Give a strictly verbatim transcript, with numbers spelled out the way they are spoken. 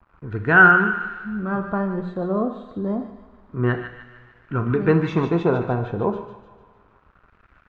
וגם... מ-אלפיים ושלוש ל... לא, בין תשעים ותשע ל-אלפיים ושלוש.